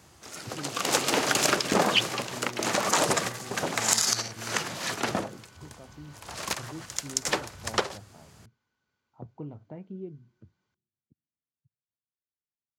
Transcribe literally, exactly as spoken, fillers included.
आपको लगता है कि ये